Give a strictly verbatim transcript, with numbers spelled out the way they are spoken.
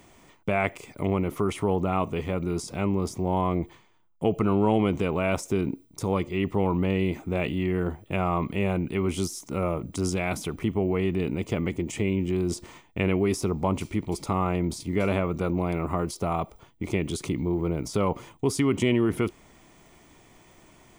back when it first rolled out, they had this endless long open enrollment that lasted till like April or May that year. Um, and it was just a disaster. People waited and they kept making changes, and it wasted a bunch of people's times. You got to have a deadline on hard stop. You can't just keep moving it. So we'll see what January fifth